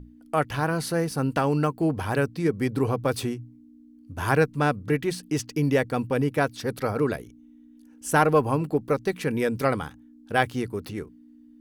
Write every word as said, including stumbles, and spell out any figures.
अठार सय सन्ताउन्नको भारतीय विद्रोहपछि भारतमा ब्रिटिस इस्ट इन्डिया कम्पनीका क्षेत्रहरूलाई सार्वभौमको प्रत्यक्ष नियन्त्रणमा राखिएको थियो।